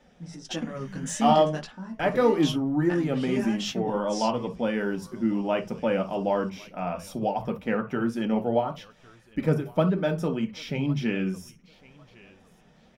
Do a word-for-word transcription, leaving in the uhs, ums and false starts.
Missus General conceded um, that high Echo is really amazing for a lot of the players who like to play a, a large uh, swath of characters in Overwatch, because it fundamentally changes